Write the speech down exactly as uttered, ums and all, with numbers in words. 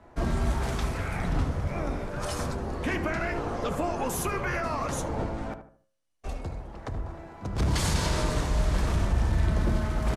Keep at it! The fort will soon be ours!